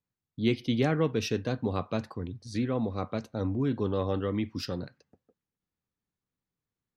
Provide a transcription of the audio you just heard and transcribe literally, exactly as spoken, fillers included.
یکدیگر را به شدت محبت کنید، زیرا محبت انبوه گناهان را میپوشاند.